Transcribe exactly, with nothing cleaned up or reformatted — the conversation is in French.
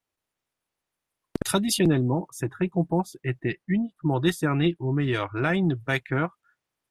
Traditionnellement, cette récompense était uniquement décernée aux meilleurs linebackers.